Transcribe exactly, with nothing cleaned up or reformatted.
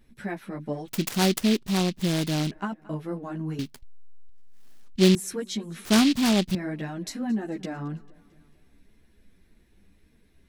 Preferable to titrate paliperidone up over one week. When switching from paliperidone to another done,